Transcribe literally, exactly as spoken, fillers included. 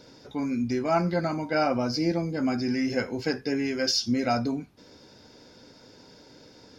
ކުން ދިވާންގެ ނަމުގައި ވަޒީރުންގެ މަޖިލީހެއް އުފެއްދެވީވެސް މި ރަދުން